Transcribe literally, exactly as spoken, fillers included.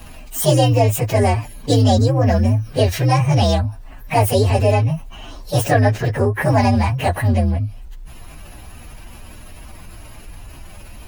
Cylinder बिरनायनि उनावनो बेरफ्रुना होनायाव गासै हादोरानो एस्ट्र'नटफोरखौ खोमानांना गाबखांदोंमोन।